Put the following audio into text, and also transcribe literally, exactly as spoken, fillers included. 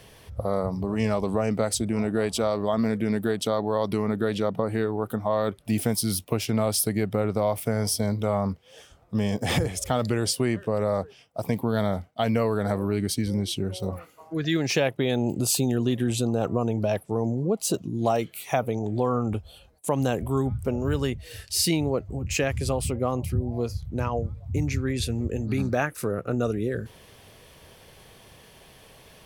Um, but, you know, the running backs are doing a great job. Linemen are doing a great job. We're all doing a great job out here, working hard. Defense is pushing us to get better at the offense. And, um, I mean, it's kind of bittersweet, but uh, I think we're going to – I know we're going to have a really good season this year. So, with you and Shaq being the senior leaders in that running back room, what's it like having learned from that group and really seeing what, what Shaq has also gone through with now injuries and, and being back for another year?